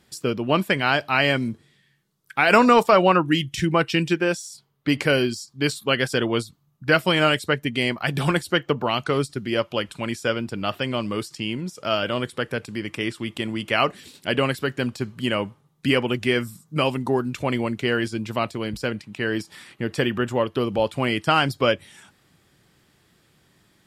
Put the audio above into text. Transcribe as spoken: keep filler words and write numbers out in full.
So the one thing I, I am, I don't know if I want to read too much into this because this, like I said, it was definitely an unexpected game. I don't expect the Broncos to be up like twenty-seven to nothing on most teams. Uh, I don't expect that to be the case week in, week out. I don't expect them to, you know, be able to give Melvin Gordon twenty-one carries and Javonte Williams seventeen carries, you know, Teddy Bridgewater throw the ball twenty-eight times. But